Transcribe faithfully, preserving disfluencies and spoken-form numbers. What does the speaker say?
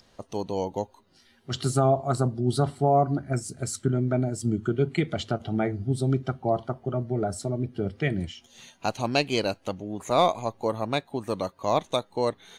dolgok. Most ez a, az a búzafarm, ez, ez különben ez működőképes? Tehát ha meghúzom itt a kart, akkor abból lesz valami történés? Hát ha megérett a búza, akkor ha meghúzod a kart, akkor